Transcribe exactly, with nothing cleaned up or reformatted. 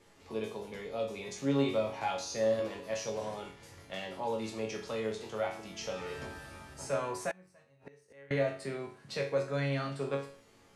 political and very ugly. It's really about how Sam and Echelon and all of these major players interact with each other. So Sam is sent in this area to check what's going on, to look